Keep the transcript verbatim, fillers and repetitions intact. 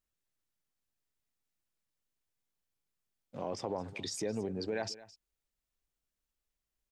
اه طبعا كريستيانو بالنسبه لي احسن.